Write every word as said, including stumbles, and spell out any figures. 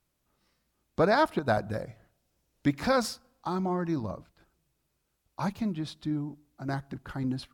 But after that day, because I'm already loved, I can just do an act of kindness